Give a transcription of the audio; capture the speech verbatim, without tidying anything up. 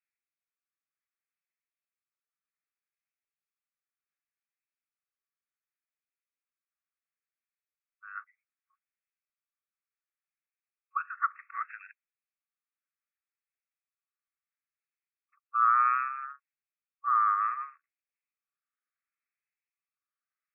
Mas você sabe que pode, né? Ah, ah.